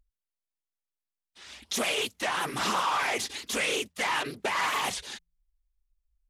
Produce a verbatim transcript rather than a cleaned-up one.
Treat them hard, treat them bad.